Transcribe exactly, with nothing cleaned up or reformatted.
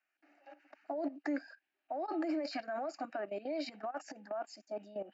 Отдых. Отдых на Черноморском побережье двадцать двадцать один.